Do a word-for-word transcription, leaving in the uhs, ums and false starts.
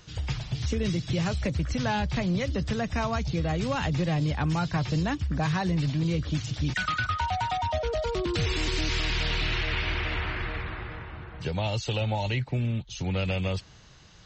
Shirin da ke haska fitila kan yadda talakawa ke rayuwa a birane amma kafin nan ga halin da duniya ke ciki. Jama'a assalamu alaikum, sunana Nasu.